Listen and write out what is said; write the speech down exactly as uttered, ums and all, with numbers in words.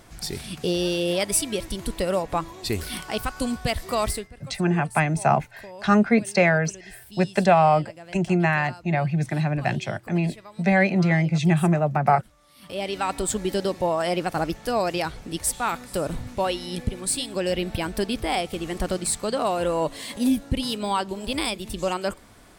Sì. E ad esibirti in tutta Europa. Sì. Hai fatto un percorso, il percorso two and a half by himself, concrete stairs with the dog, thinking that, you know, he was going to have an adventure. I mean, very endearing because you know how I love my box. È arrivato subito dopo, è arrivata la vittoria di X Factor, poi il primo singolo, Il rimpianto di te, che è diventato disco d'oro, il primo album di inediti, Volando al